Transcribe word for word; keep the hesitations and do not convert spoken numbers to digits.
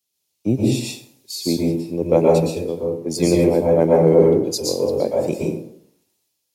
Each suite in the back tissue is unified by mode as well as by theme.